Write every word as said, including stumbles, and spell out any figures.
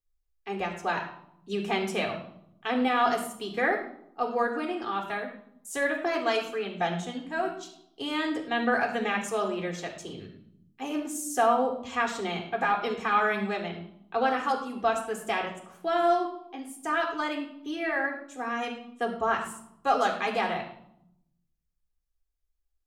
And guess what? You can too. I'm now a speaker, award-winning author, certified life reinvention coach, and member of the Maxwell leadership team. I am so passionate about empowering women. I want to help you bust the status quo and stop letting fear drive the bus. But look, I get it.